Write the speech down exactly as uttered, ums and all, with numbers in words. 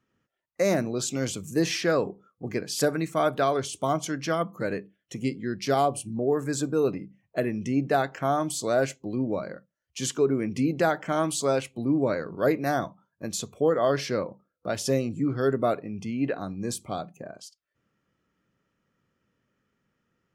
And listeners of this show will get a seventy-five dollars sponsored job credit to get your jobs more visibility at Indeed.com slash Blue Wire. Just go to Indeed.com slash Blue Wire right now and support our show by saying you heard about Indeed on this podcast.